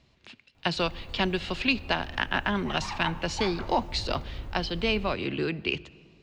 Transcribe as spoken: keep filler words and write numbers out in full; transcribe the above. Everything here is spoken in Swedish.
Alltså, kan du förflytta andras fantasi också? Alltså, det var ju luddigt.